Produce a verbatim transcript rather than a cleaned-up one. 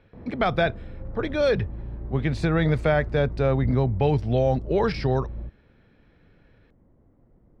Think about that. Pretty good. We're considering the fact that uh, we can go both long or short.